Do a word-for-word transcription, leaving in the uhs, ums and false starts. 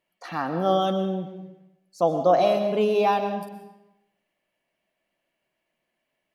หาเงินส่งตัวเองเรียน